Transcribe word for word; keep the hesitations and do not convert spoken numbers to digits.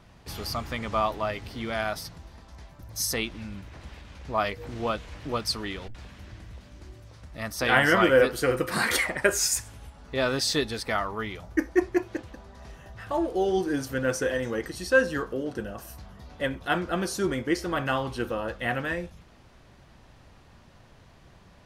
This was something about, like, you ask Satan, like, what what's real. And Satan's I remember like, that episode of the podcast. Yeah, this shit just got real. How old is Vanessa anyway? Because she says you're old enough. And I'm, I'm assuming, based on my knowledge of uh, anime,